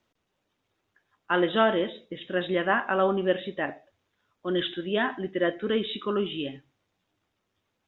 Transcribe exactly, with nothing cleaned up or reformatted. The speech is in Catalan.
Aleshores es traslladà a la universitat, on estudià literatura i psicologia.